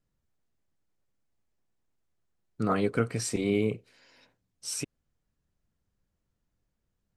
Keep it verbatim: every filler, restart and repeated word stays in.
No, yo creo que sí. Sí,